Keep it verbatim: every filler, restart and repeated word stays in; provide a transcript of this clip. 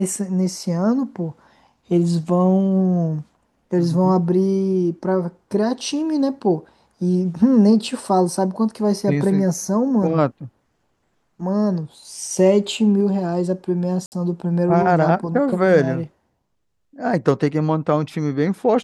esse- nesse ano, pô, eles vão eles vão Uhum. abrir pra criar time, né, pô? E hum, nem te falo, sabe quanto que vai ser a Sim, sim. premiação, mano? Quanto? Mano, sete mil reais a premiação do primeiro lugar, pô, no Caraca, velho. Caminhari. Ah, então tem que montar um time bem forte